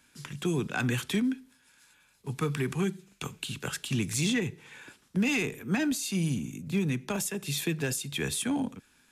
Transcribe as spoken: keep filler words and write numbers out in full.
plutôt d'amertume au peuple hébreu parce qu'il exigeait. Mais même si Dieu n'est pas satisfait de la situation,